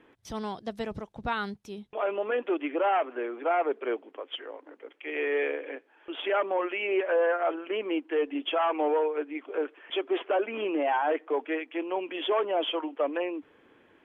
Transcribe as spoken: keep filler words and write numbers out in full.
sono davvero preoccupanti. È un momento di grave, grave preoccupazione, perché siamo lì eh, al limite, diciamo, di, eh, c'è questa linea, ecco, che, che non bisogna assolutamente